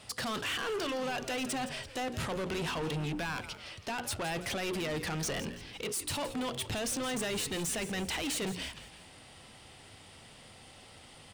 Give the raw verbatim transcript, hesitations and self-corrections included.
can't handle all that data, they're probably holding you back. That's where Klaviyo comes in. It's top-notch personalization and segmentation